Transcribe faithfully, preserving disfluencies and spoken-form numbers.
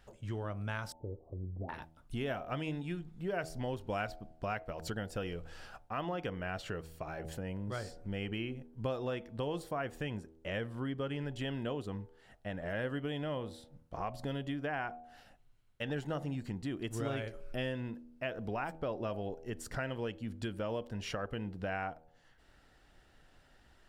you're a master of that. Yeah, I mean, you you ask most black black belts, they're going to tell you, I'm like a master of five things, right? Maybe, but like those five things, everybody in the gym knows them, and everybody knows Bob's going to do that, and there's nothing you can do. It's right. like, and at black belt level, it's kind of like you've developed and sharpened that